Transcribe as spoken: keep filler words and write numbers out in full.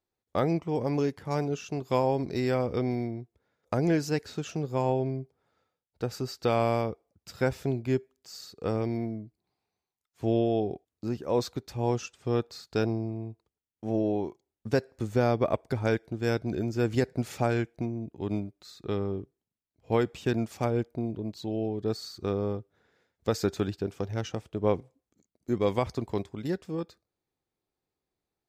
angloamerikanischen Raum, eher im angelsächsischen Raum, dass es da Treffen gibt, ähm, wo sich ausgetauscht wird, denn wo Wettbewerbe abgehalten werden in Serviettenfalten und äh, Häubchenfalten und so, das äh, was natürlich dann von Herrschaften über, überwacht und kontrolliert wird.